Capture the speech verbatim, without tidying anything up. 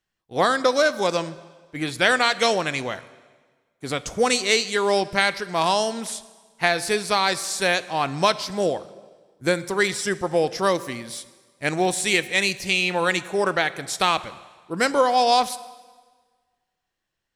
Learn to live with them because they're not going anywhere. Because a twenty-eight-year-old Patrick Mahomes has his eyes set on much more than three Super Bowl trophies, and we'll see if any team or any quarterback can stop him. Remember all off